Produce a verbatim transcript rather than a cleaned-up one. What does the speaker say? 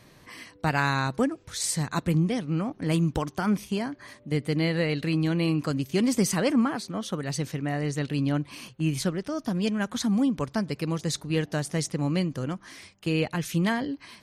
para, bueno, pues aprender, ¿no?, la importancia de tener el riñón en condiciones, de saber más, ¿no?, sobre las enfermedades del riñón y sobre todo también una cosa muy importante que hemos descubierto hasta este momento, ¿no?, que al final